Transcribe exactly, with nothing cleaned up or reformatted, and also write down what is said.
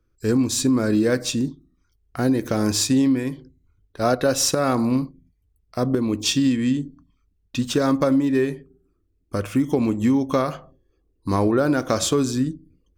M C Mariachi, Anne Kansiime, Taata Sam, Abe Mukiibi, Ticha Mpamire, Patrick Mujuuka, Maulana Kasozi,